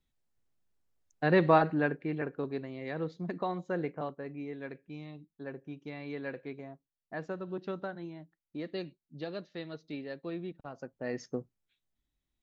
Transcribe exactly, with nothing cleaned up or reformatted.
अरे बात लड़की लड़कों की नहीं है यार, उसमें कौन सा लिखा होता है कि ये लड़की हैं, लड़की के हैं, ये लड़के के हैं। ऐसा तो कुछ होता नहीं है। ये तो एक जगत फेमस चीज है, कोई भी खा सकता है इसको।